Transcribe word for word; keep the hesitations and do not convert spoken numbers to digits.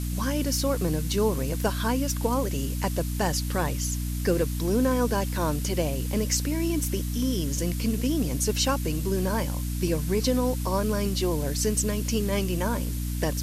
Wide assortment of jewelry of the highest quality at the best price. Go to Blue Nile dot com today and experience the ease and convenience of shopping Blue Nile, the original online jeweler since nineteen ninety-nine. That's